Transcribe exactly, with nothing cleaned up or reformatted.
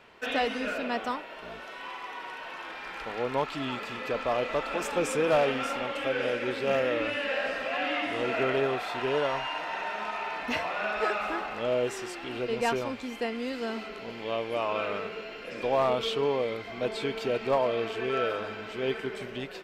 Stade ce matin. Ronan qui, qui, qui apparaît pas trop stressé là, il s'entraîne déjà euh, de rigoler au filet là. Ouais, c'est ce que j'annonçais. Les garçons hein. qui s'amusent. On devrait avoir euh, droit à un show. Euh, Mathieu qui adore euh, jouer, euh, jouer avec le public.